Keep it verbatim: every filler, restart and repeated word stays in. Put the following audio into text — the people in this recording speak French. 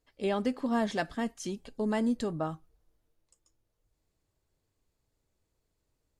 et en décourage la pratique au Manitoba.